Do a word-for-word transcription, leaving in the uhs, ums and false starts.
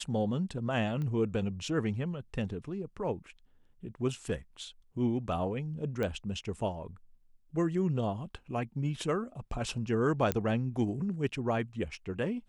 moment a man who had been observing him attentively approached. It was Fix, who, bowing, addressed Mister Fogg. "Were you not, like me, sir, a passenger by the Rangoon which arrived yesterday?"